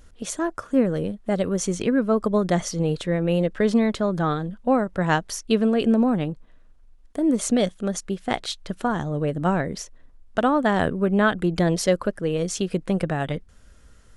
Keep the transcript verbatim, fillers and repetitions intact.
He saw clearly that it was his irrevocable destiny to remain a prisoner till dawn, or perhaps even late in the morning. Then the smith must be fetched to file away the bars. But all that would not be done so quickly as he could think about it.